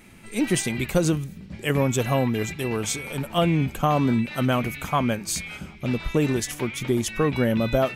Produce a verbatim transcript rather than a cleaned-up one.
interesting because of everyone's at home. There's there was an uncommon amount of comments on the playlist for today's program about